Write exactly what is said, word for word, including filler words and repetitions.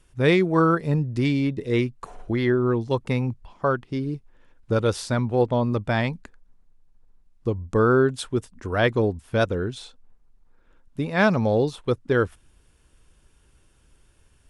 They were indeed a queer-looking party that assembled on the bank. The birds with draggled feathers, the animals with their